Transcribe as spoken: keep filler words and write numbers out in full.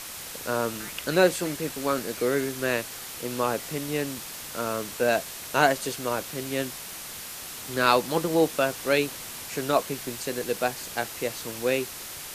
Um, I know some people won't agree with me in my opinion, um, but that is just my opinion. Now, Modern Warfare three should not be considered the best F P S on Wii.